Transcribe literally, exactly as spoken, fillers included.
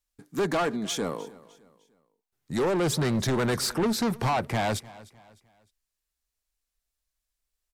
The Garden Show. You're listening to an exclusive podcast